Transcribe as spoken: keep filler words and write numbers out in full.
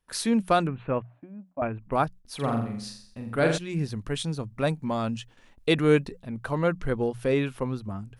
soon found himself soothed by his bright surroundings, and gradually his impressions of Blancmange, Edward, and Comrade Prebble faded from his mind.